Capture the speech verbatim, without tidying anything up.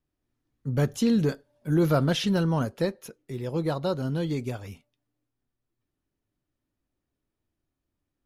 Bathilde leva machinalement la tête et les regarda d'un œil égaré.